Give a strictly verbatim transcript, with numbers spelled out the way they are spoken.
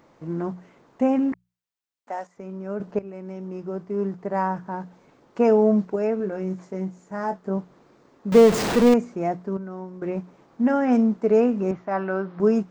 Ten Señor, que el enemigo te ultraja, que un pueblo insensato desprecia tu nombre. No entregues a los buitres